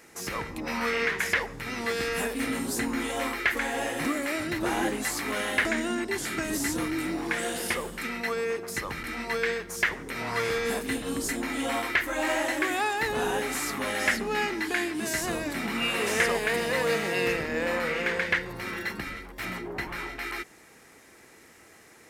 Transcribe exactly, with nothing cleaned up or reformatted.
Soaking wet, soaking wet. Have you losing your breath? Body sweat, body sweat. Soaking wet, soaking wet, soaking wet, soaking wet. Have you losing your breath? Body sweat, sweat, baby. Soaking wet, soaking wet.